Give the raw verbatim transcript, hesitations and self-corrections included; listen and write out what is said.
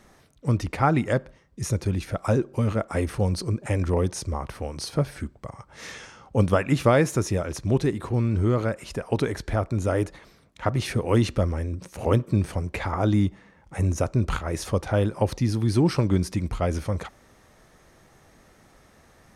Und die Kali-App ist natürlich für all eure iPhones und Android-Smartphones verfügbar. Und weil ich weiß, dass ihr als Motorikonen-Hörer echte Autoexperten seid, habe ich für euch bei meinen Freunden von Kali einen satten Preisvorteil auf die sowieso schon günstigen Preise von Kali